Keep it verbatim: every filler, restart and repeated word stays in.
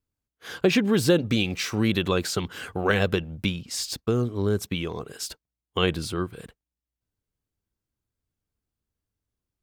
I should resent being treated like some rabid beast, but let's be honest, I deserve it.